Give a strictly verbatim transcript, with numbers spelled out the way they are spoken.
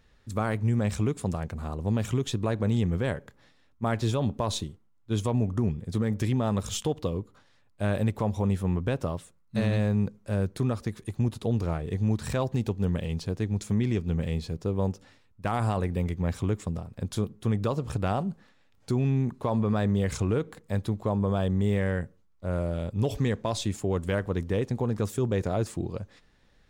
waar ik nu mijn geluk vandaan kan halen. Want mijn geluk zit blijkbaar niet in mijn werk. Maar het is wel mijn passie. Dus wat moet ik doen? En toen ben ik drie maanden gestopt ook. Uh, en ik kwam gewoon niet van mijn bed af. Mm-hmm. En uh, toen dacht ik, ik moet het omdraaien. Ik moet geld niet op nummer één zetten. Ik moet familie op nummer één zetten. Want daar haal ik denk ik mijn geluk vandaan. En to- toen ik dat heb gedaan, toen kwam bij mij meer geluk. En toen kwam bij mij meer, uh, nog meer passie voor het werk wat ik deed. En kon ik dat veel beter uitvoeren.